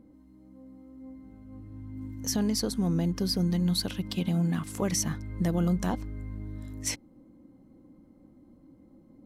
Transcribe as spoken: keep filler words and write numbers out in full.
Son esos momentos donde no se requiere una fuerza de voluntad,